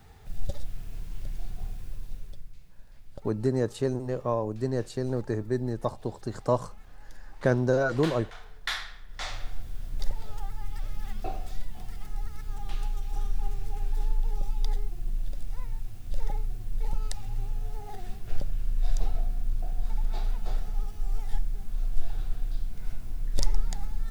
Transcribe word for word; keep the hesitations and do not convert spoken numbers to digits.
والدنيا تشيلني اه والدنيا تشيلني وتهبدني طخ طخ طخ طخ. كان ده دول ايقونه.